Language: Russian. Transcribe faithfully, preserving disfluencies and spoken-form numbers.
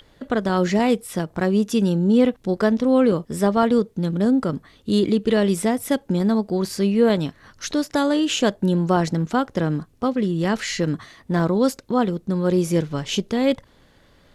Продолжается проведение мер по контролю за валютным рынком и либерализация обменного курса юаня, что стало еще одним важным фактором, повлиявшим на рост валютного резерва, считает